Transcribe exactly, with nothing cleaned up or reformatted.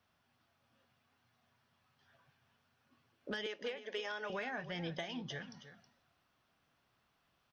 But he appeared to be unaware of any danger.